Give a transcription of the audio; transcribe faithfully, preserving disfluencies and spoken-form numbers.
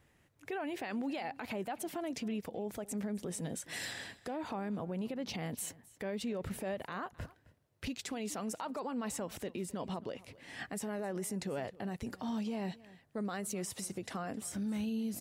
Good on you, fam. Well, yeah, okay, that's a fun activity for all Flex and Prim's listeners. Go home, or when you get a chance, go to your preferred app, pick twenty songs. I've got one myself that is not public, and sometimes I listen to it and I think, oh, yeah, reminds me of specific times. Amazing.